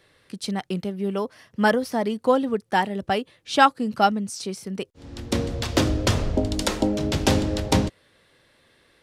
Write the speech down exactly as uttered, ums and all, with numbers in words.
ఇచ్చిన ఇంటర్వ్యూలో మరోసారి కోలీవుడ్ తారలపై షాకింగ్ కామెంట్స్ చేసింది.